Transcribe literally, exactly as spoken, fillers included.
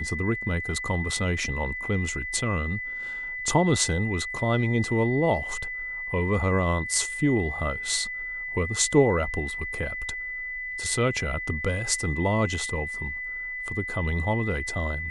To the Rickmakers' conversation on Klim's return, Thomasin was climbing into a loft over her aunt's fuel house, where the store apples were kept, to search out the best and largest of them for the coming holiday time.